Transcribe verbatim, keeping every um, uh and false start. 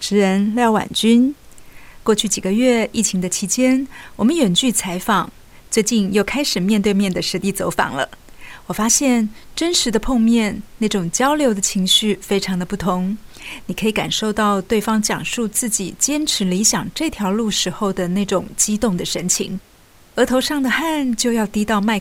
职人廖婉君。过去几个月疫情的期间，我们远距采访，最近又开始面对面的实地走访了。我发现真实的碰面，那种交流的情绪非常的不同。你可以感受到对方讲述自己坚持理想这条路时候的那种激动的神情，额头上的汗就要滴到麦